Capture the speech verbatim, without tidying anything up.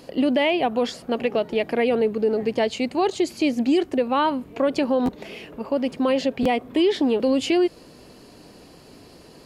людей, або ж, наприклад, як районний будинок дитячої творчості, збір тривав протягом, виходить, майже п'ять тижнів. Долучили